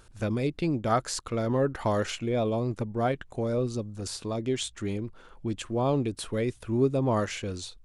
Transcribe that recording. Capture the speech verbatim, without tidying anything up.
The mating ducks clamored harshly along the bright coils of the sluggish stream which wound its way through the marshes.